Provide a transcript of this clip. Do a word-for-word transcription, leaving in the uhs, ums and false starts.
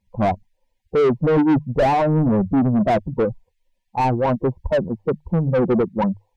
Okay. There is no use dallying or beating about the bush. I want this partnership terminated at once.